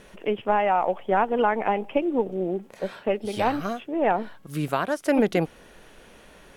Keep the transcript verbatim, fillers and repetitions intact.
Ich war ja auch jahrelang ein Känguru. Das fällt mir ja? gar nicht schwer. Wie war das denn mit dem